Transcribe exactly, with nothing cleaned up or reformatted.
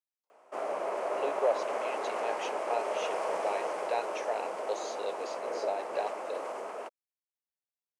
Bluegrass Community Action Partnership provides Dan Tran bus service inside Danville.